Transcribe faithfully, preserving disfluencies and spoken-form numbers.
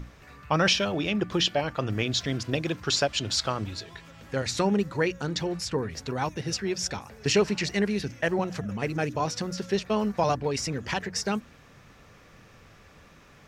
On our show, we aim to push back on the mainstream's negative perception of ska music. There are so many great untold stories throughout the history of ska. The show features interviews with everyone from the Mighty Mighty Boss Tones to Fishbone, Fall Out Boy singer Patrick Stump,